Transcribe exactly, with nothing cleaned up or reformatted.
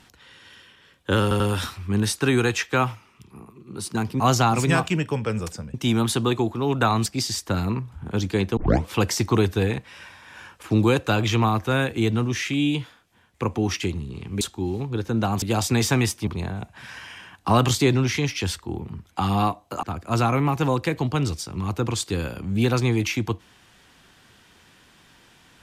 Ministr Jurečka s nějakým, ale zároveň s nějakými kompenzacemi. Týmem se byli kouknout dánský systém, říkají to flexicurity. Funguje tak, že máte jednodušší propouštění, kde ten dánský, já si nejsem jistý mě, ale prostě jednodušší než v Česku. A, a, tak. a zároveň máte velké kompenzace. Máte prostě výrazně větší pod...